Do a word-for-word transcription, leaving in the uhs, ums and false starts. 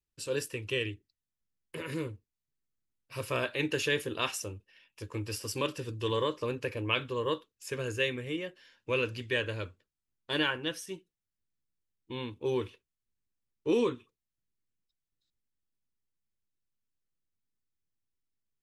سؤال استنكاري. فانت شايف الاحسن كنت استثمرت في الدولارات، لو انت كان معاك دولارات سيبها زي ما هي، ولا تجيب بيها ذهب؟ انا عن نفسي. امم قول. قول.